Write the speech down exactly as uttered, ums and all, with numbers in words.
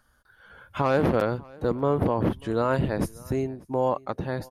However, the month of July has seen more attacks